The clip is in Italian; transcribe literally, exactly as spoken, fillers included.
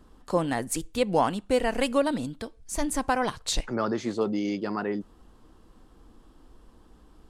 con Zitti e Buoni per regolamento senza parolacce. Abbiamo deciso di chiamare il